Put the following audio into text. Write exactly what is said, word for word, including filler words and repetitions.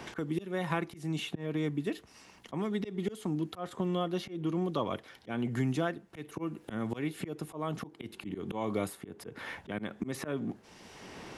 çıkabilir ve herkesin işine yarayabilir. Ama bir de biliyorsun bu tarz konularda şey durumu da var. Yani güncel petrol e, varil fiyatı falan çok etkiliyor doğalgaz fiyatı. Yani mesela